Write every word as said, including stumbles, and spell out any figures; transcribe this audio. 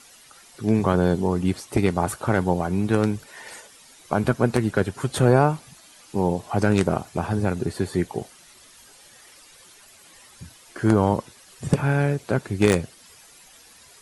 누군가는 뭐 립스틱에 마스카라 뭐 완전 반짝반짝이까지 붙여야 뭐 화장이다 나 하는 사람도 있을 수 있고, 그 어 살짝 그게